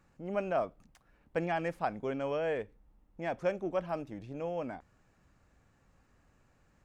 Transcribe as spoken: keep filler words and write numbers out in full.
นี่มันแบบเป็นงานในฝันกูเลยนะเว้ยเนี่ยเพื่อนกูก็ทำอยู่ที่นู่นอ่ะ